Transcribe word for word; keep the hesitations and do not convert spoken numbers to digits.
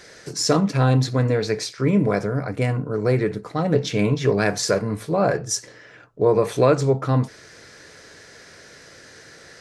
Sometimes when there's extreme weather, again, related to climate change, you'll have sudden floods. Well, the floods will come